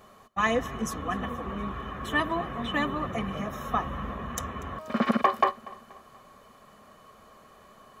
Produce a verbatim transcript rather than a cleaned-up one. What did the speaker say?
Life is wonderful. Travel, travel, and have fun.